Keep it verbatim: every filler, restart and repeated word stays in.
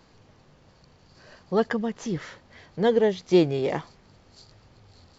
локомотив награждения